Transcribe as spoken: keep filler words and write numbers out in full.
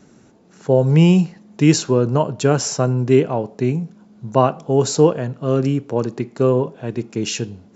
For me these were not just Sunday outing but also an early political education